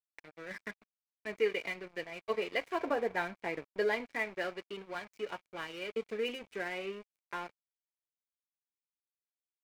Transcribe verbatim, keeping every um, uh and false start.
Never. Until the end of the night. Okay, let's talk about the downside of the Lime Crime Velveteen. Once you apply it, it really dries out